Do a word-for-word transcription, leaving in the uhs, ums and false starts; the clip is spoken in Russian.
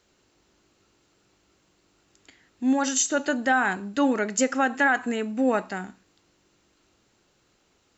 может что то да дура где квадратные бота